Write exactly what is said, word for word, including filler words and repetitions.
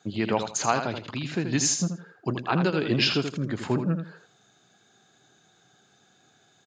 jedoch zahlreiche Briefe, Listen und andere Inschriften gefunden,